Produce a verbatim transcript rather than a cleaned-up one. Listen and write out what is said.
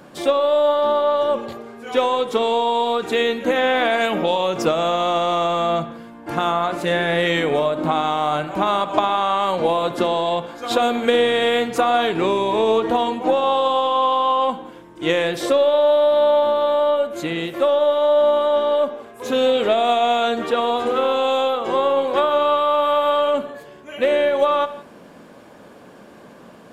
手救主今天活着，他先与我谈，他帮我走，生命在路通过。耶稣基督赐人救恩，你我。